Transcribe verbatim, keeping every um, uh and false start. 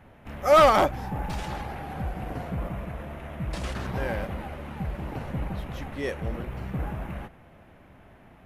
Ah! There. That's what you get, woman.